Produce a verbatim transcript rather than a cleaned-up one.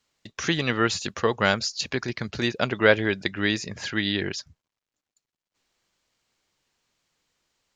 Pre-university programs typically complete undergraduate degrees in three years.